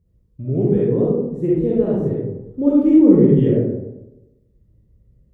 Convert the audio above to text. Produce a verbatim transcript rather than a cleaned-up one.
মোৰ বেগত জেঠী এটা আছে। মই কি কৰিম এতিয়া?